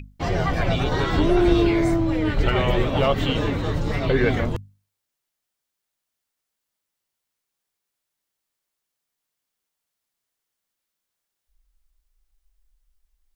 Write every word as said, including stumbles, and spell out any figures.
这个腰体很远的。